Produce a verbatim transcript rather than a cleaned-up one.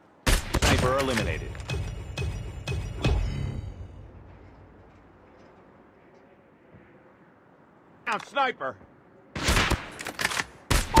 Sniper eliminated. Now, sniper.